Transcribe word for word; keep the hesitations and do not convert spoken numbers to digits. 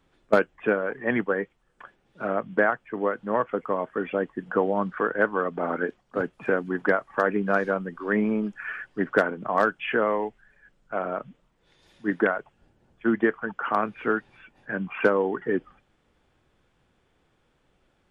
But uh, anyway, uh, back to what Norfolk offers. I could go on forever about it, but uh, we've got Friday Night on the Green. We've got an art show. Uh, we've got two different concerts, and so it's